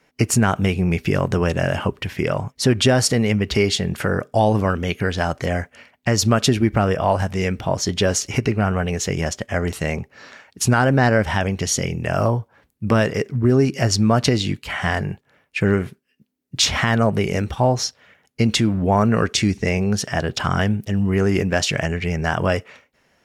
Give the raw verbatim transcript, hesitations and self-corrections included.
it's not making me feel the way that I hope to feel. So just an invitation for all of our makers out there, as much as we probably all have the impulse to just hit the ground running and say yes to everything, it's not a matter of having to say no, but it really, as much as you can, sort of channel the impulse into one or two things at a time and really invest your energy in that way.